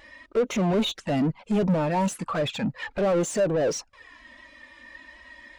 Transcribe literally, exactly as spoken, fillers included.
Bertram wished then he had not asked the question, but all he said was,